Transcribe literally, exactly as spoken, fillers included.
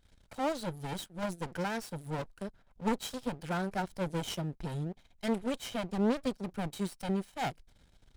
Cause of this was the glass of vodka which he had drunk after the champagne, and which had immediately produced an effect.